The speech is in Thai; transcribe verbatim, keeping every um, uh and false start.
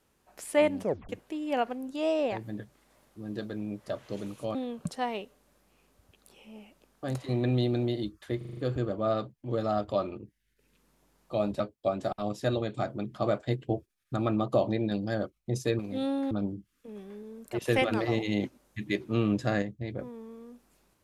เส้นสปาเกตตี้แล้วมันแย่มันจะมันจะเป็นจับตัวเป็นก้อนอืมใช่แย่จริงๆมันมีมันมีอีกทริคก็คือแบบว่าเวลาก่อนก่อนจะก่อนจะเอาเส้นลงไปผัดมันเขาแบบให้คลุกน้ำมันมะกอกนิดนึงให้แบบให้เส้นอืมมันอืมให้กับเส้นมันไม่เส้นน่ะเหรอให้ให้ติดอืมใช่ให้แบบอืม